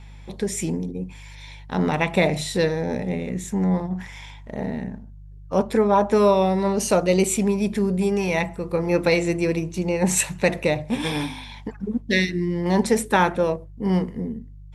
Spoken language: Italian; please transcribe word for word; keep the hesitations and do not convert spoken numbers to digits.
molto simili a Marrakech. eh, sono, eh, ho trovato, non lo so, delle similitudini, ecco, col mio paese di origine, non so perché. Non c'è non c'è stato. Mm, mm.